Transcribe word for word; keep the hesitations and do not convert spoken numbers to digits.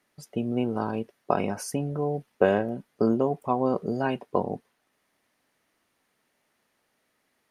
The room was dimly lighted by a single, bare, low-power light bulb.